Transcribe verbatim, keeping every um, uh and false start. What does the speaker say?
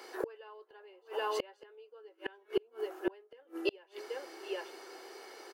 Vuela otra vez, se hace amigo de Franklin, de Wendell y así.